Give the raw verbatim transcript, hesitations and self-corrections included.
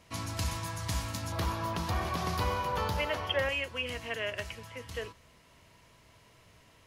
In Australia, we have had a, a consistent